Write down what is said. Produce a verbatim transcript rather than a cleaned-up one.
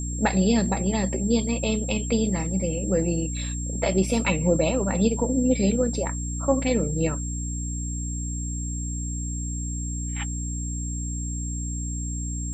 Bạn ấy là bạn ấy là tự nhiên ấy, em em tin là như thế, bởi vì tại vì xem ảnh hồi bé của bạn ấy thì cũng như thế luôn chị ạ, không thay đổi nhiều.